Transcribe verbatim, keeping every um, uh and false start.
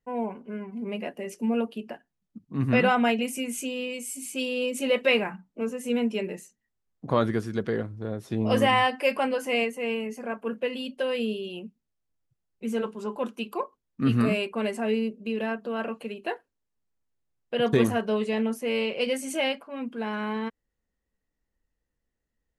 Oh, mm, mi gata es como loquita. Pero Ujú. a Miley sí, sí, sí, sí, sí le pega. No sé si me entiendes. ¿Cómo así que sí le pega? O sea, sí. O sea, que cuando se, se, se rapó el pelito y, y se lo puso cortico y Ujú. que con esa vi- vibra toda rockerita. Pero Sí. pues a Doja no sé, ella sí se ve como en plan